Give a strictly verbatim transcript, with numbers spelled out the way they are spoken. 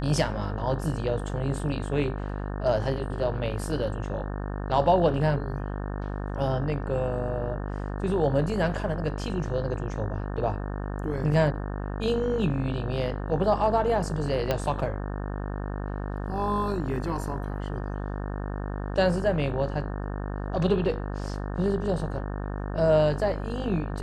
影响嘛，然后自己要重新梳理，所以呃，它就是叫美式的足球。然后包括你看，呃，那个就是我们经常看的那个踢足球的那个足球吧，对吧？对。你看英语里面，我不知道澳大利亚是不是也叫 soccer？ 啊，也叫 soccer， 是的。但是在美国它，啊不对不对，不是不叫 soccer， 呃，在英语。